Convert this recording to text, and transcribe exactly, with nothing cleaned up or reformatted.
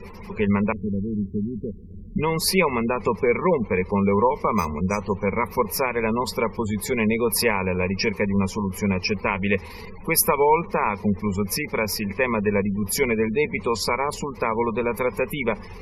che il mandato da voi ricevuto non sia un mandato per rompere con l'Europa, ma un mandato per rafforzare la nostra posizione negoziale alla ricerca di una soluzione accettabile. Questa volta, ha concluso Tsipras, il tema della riduzione del debito sarà sul tavolo della trattativa.